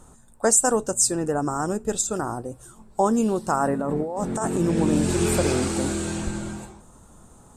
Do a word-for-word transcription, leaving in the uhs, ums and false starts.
Questa rotazione della mano è personale, ogni nuotare la ruota in un momento differente.